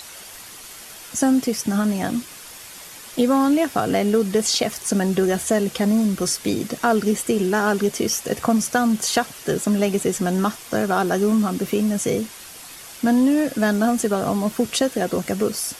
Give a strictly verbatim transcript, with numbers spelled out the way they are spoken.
Sen tystnar han igen. I vanliga fall är Luddes käft som en Duracell-kanin på speed. Aldrig stilla, aldrig tyst. Ett konstant chatter som lägger sig som en matta över alla rum han befinner sig i. Men nu vänder han sig bara om och fortsätter att åka buss.